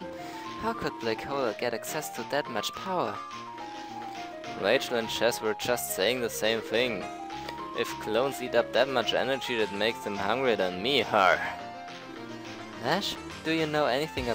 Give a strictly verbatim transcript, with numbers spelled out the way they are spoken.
How could Black Hole get access to that much power? Rachel and Chess were just saying the same thing. If clones eat up that much energy, that makes them hungrier than me, her. Ash, do you know anything